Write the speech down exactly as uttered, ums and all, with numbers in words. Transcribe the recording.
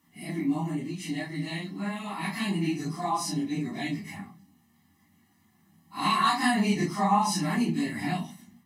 Every moment of each and every day? Well, I kind of need the cross and a bigger bank account. I, I kind of need the cross and I need better health.